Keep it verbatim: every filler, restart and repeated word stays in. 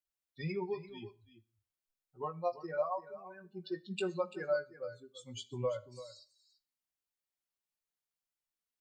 Tem o Rodrigo. Agora no lateral, eu não lembro quem que, quem que é os laterais do Brasil que são titulares.